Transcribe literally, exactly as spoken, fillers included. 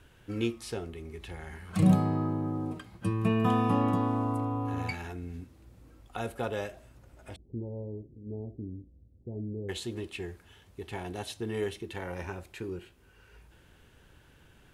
neat sounding guitar. Um, I've got a, a small Martin from their signature guitar, and that's the nearest guitar I have to it.